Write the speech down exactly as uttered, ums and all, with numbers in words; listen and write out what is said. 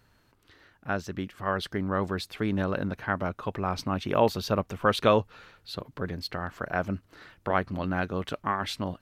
as they beat Forest Green Rovers three nil in the Carabao Cup last night. He also set up the first goal, so a brilliant start for Evan. Brighton will now go to Arsenal